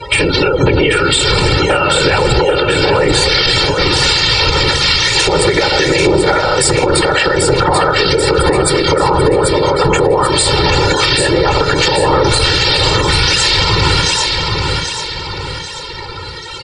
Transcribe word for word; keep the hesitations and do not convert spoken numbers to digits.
The gears. Yeah, so that was bolted in place. Once we got the main uh, support structure in the car, the first things we put on was the lower control arms and the upper control arms.